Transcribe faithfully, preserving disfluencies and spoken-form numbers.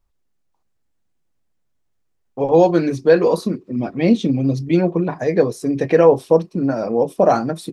وهو بالنسبة له أصلا ما- ماشي مناسبين وكل حاجة، بس أنت كده وفرت إن- وفر على نفسه